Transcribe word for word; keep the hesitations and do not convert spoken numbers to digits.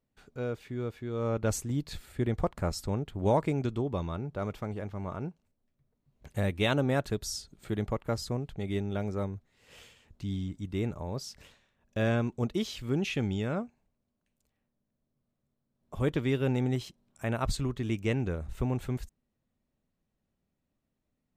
äh, für, für das Lied für den Podcast-Hund, Walking the Dobermann. Damit fange ich einfach mal an. Äh, gerne mehr Tipps für den Podcast-Hund. Mir gehen langsam die Ideen aus. Ähm, und ich wünsche mir, heute wäre nämlich eine absolute Legende, fünfundfünfzig